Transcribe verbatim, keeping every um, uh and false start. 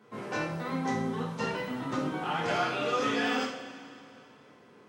I got a look down.